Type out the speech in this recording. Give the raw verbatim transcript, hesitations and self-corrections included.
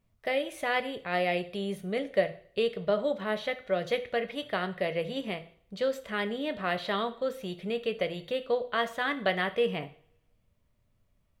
कई सारी आई आई टीज़ मिलकर एक बहुभाषक प्रोजेक्ट पर भी काम कर रही हैं, जो स्थानीय भाषाओं को सीखने के तरीके को आसान बनाते हैं।